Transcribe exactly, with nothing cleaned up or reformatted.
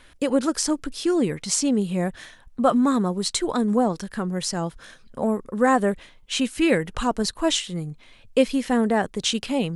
It would look so peculiar to see me here, but Mamma was too unwell to come herself, or rather, she feared Papa's questioning if he found out that she came.